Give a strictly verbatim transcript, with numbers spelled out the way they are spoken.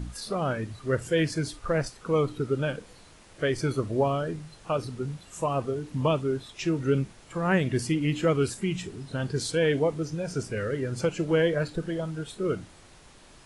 sides were faces pressed close to the net, faces of wives, husbands, fathers, mothers, children, trying to see each other's features and to say what was necessary in such a way as to be understood.